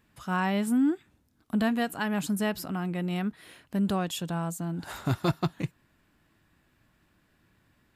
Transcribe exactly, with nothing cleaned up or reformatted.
Preisen. Und dann wird es einem ja schon selbst unangenehm, wenn Deutsche da sind.